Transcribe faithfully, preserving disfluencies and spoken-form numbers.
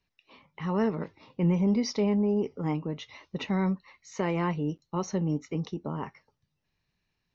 However, in the Hindustani language, the term "Syahi" also means inky black.